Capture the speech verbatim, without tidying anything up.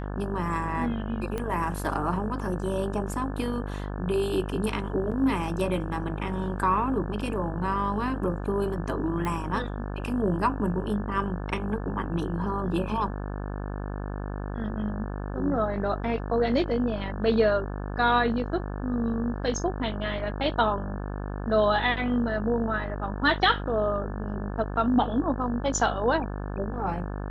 Nhưng mà, Ừm, ừm. kiểu như là, sợ hông có thời gian chăm sóc chứ đi, kiểu như, ăn uống mà gia đình mà mình ăn có được mấy cái đồ ngon á, đồ tươi mình tự làm á, Ừm. thì cái nguồn gốc mình cũng yên tâm, ăn nó cũng mạnh miệng hơn, chị thấy hông? Ừm, ừm, đúng Ừm. rồi, đồ a organic ở nhà. Bây giờ coi YouTube, ừm, Facebook hàng ngày là thấy toàn đồ ăn mà mua ngoài là toàn hóa chất rồi, ừm, thực phẩm bẩn đồ không, thấy sợ quá à. Đúng rồi.